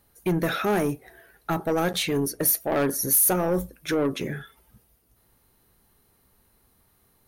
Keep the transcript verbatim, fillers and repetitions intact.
in the high Appalachians as far as South Georgia.